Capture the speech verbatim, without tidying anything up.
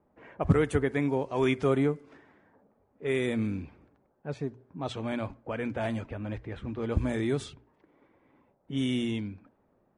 Aprovecho que tengo auditorio. Eh, hace más o menos cuarenta años que ando en este asunto de los medios y